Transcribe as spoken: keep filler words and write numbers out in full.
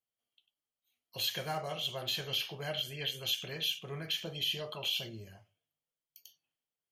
Els cadàvers van ser descoberts dies després per una expedició que els seguia.